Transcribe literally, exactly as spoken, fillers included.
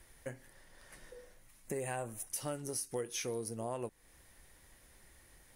They have tons of sports shows and all of